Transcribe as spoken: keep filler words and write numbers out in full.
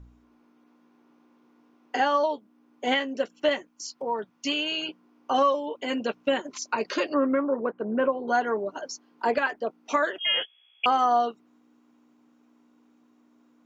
L and defense, or D, O, and defense. I couldn't remember what the middle letter was. I got Department of